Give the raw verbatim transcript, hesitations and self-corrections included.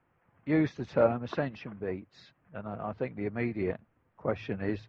used the term ascension beats, and I, I think the immediate question is,